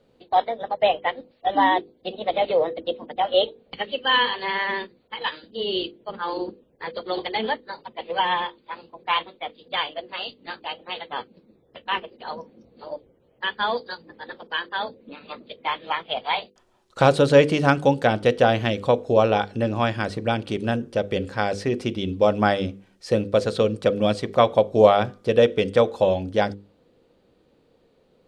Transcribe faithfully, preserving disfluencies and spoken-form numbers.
ตอนนึงแล้วมาแบ่งกันแล้วว่าดินที่พระเจ้าอยู่มันเป็นดินของพระเจ้าเองก็คิดว่านะภายหลังที่พวกเราตกลงกันได้หมดเนาะก็ถือว่าทางโครงการตั้งแต่สินใจกันให้เนาะจ่ายกันให้แล้วก็ป้าก็จะเอาเอาป้าเขาเนาะตอนนั้นป้าเขาอย่างจัดการวางแผนไว้ค่าชดเชยที่ทางโครงการจะจ่ายให้ครอบครัวละหนึ่งร้อยห้าสิบล้านกีบนั้นจะเป็นค่าซื้อที่ดินบอนใหม่ซึ่งประชาชนจำนวนสิบเก้าครอบครัวจะได้เป็นเจ้าของอย่าง